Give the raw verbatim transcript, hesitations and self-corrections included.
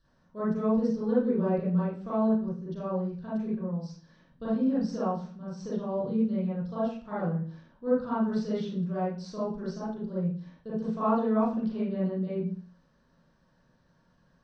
or drove his delivery wagon might frolic with the jolly country girls, but he himself must sit all evening in a plush parlor, where conversation dragged so perceptibly that the father often came in and made